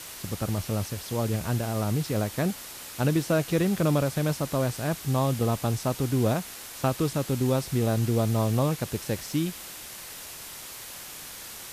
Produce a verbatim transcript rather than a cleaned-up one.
seputar masalah seksual yang Anda alami, silakan Anda bisa kirim ke nomor S M S atau WhatsApp nol delapan satu dua satu satu dua sembilan dua nol nol, ketik seksi